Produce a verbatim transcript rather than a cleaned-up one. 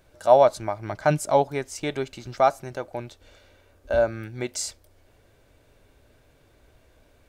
grauer zu machen. Man kann es auch jetzt hier durch diesen schwarzen Hintergrund ähm, mit